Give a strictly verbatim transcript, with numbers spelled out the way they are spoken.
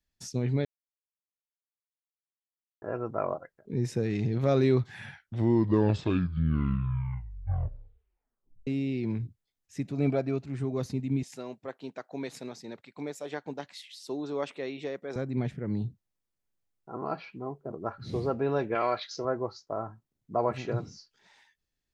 São os melhores. Era da hora, cara. Isso aí, valeu. Vou dar uma saidinha aí. E se tu lembrar de outro jogo assim de missão pra quem tá começando assim, né? Porque começar já com Dark Souls, eu acho que aí já é pesado demais pra mim. Eu não acho não, cara. Dark Souls é bem legal, acho que você vai gostar. Dá uma chance.